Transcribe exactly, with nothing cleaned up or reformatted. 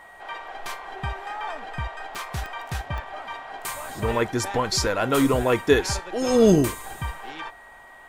You don't like this bunch set. I know you don't like this. Ooh.